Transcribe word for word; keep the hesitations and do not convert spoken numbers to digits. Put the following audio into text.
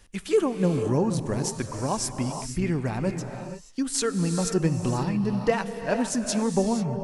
If you don't know Rosebreast the Grosbeak, Peter Rabbit, you certainly must have been blind and deaf ever since you were born.